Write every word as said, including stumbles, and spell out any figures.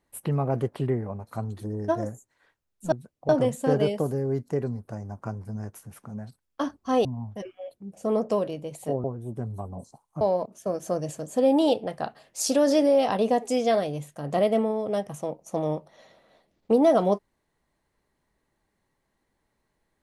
隙間ができるような感じあ、で、そこう、そうです、そうベルトです。で浮いてるみたいな感じのやつですかね。あ、はい。うん。あのその通りです。工事現場の。あ、そう、そう、そうです。それになんか白地でありがちじゃないですか。誰でもなんかそ、その、みんなが持